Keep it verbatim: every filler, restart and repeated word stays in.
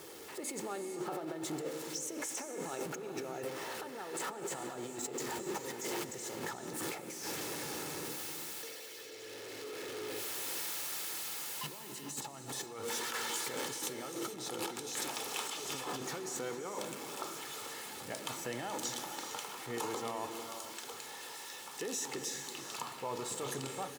This is my new, have I mentioned it, six terabyte green drive, and now it's high time I use it and put it into some kind of case. Right, it's time to uh, get this thing open, so if we just open up the case, there we are. Get the thing out. Here is our disc, it's rather stuck in the back.